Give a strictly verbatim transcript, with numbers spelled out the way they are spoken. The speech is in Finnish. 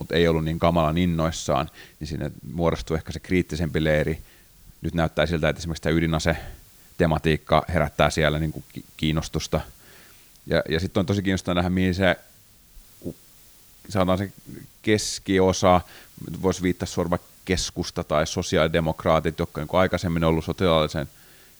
mutta ei ollut niin kamalan innoissaan, niin sinne muodostui ehkä se kriittisempi leiri. Nyt näyttää siltä, että esimerkiksi tämä ydinase-tematiikka herättää siellä niin kuin kiinnostusta. Ja, ja sitten on tosi kiinnostavaa nähdä, mihin se, saadaan se keskiosa, voisi viittaa suoraan keskusta tai sosiaalidemokraatit, jotka on aikaisemmin ollut sotilaallisen